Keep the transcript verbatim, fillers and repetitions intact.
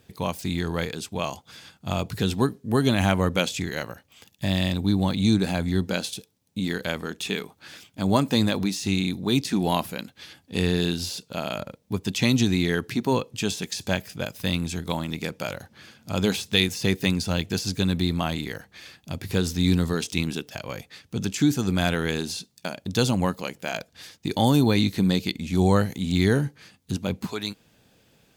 kick off the year right as well, uh, because we're we're going to have our best year ever, and we want you to have your best year ever too. And one thing that we see way too often is uh, with the change of the year, people just expect that things are going to get better. Uh, they say things like, this is going to be my year uh, because the universe deems it that way. But the truth of the matter is uh, it doesn't work like that. The only way you can make it your year is by putting